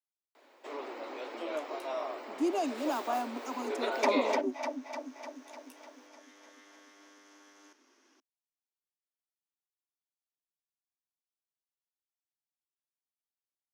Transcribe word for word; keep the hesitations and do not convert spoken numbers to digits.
Gidan yana bayan makabartar Ɗanyaro.